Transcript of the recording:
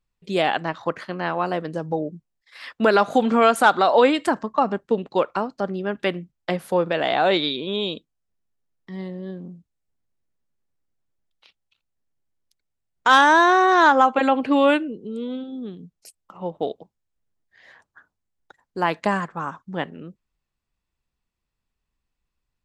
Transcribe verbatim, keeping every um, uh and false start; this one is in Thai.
เดียอนาคตข้างหน้าว่าอะไรมันจะบูมเหมือนเราคุมโทรศัพท์แล้วโอ๊ยจากเมื่อก่อนเป็นปุ่มกดเอ้าตอนนี้มันเป็น iPhone ไปแล้วอย่างนี้เอออ่าเราไปลงทุนอืมโอ้โหรายการว่ะเหมือน